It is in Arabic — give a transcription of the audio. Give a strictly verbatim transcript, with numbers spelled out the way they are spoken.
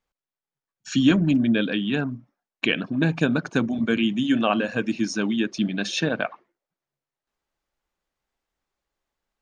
في يوم من الأيام، كان هناك مكتب بريدي على هذه الزاوية من الشارع.